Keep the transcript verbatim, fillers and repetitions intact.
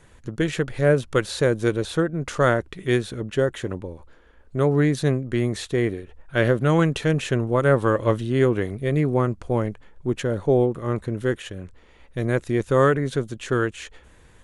The bishop has but said that a certain tract is objectionable, no reason being stated. I have no intention whatever of yielding any one point which I hold on conviction, and that the authorities of the Church